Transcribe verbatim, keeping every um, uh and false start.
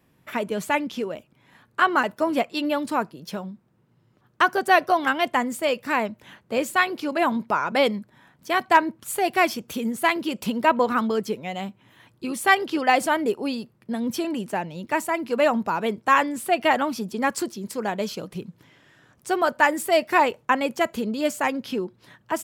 害着散 Q 的，啊嘛讲是应用错技枪，啊，搁再讲人个陈世凯第散 Q 要互罢免，这陈世凯是停散 Q 停甲无项无情的呢。由散 Q 来选立委，两千二十年，甲散 Q 要互罢免，陈世凯拢是真正出钱出力咧相挺。怎么陈世凯安尼遮挺你个散 Q， 啊